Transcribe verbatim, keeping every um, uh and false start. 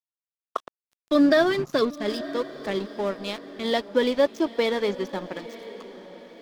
Fundado en Sausalito, California, en la actualidad se opera desde San Francisco.